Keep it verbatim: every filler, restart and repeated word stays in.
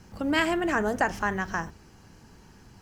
คุณแม่ให้มาถามเรื่องจัดฟันนะคะ